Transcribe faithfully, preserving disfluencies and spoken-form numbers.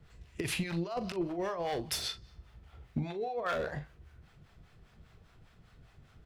if you love the world more